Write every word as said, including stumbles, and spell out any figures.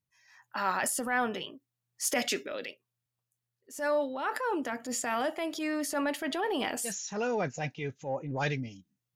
uh, surrounding statue building. So welcome, Doctor Sala. Thank you so much for joining us. Yes, hello, and thank you for inviting me.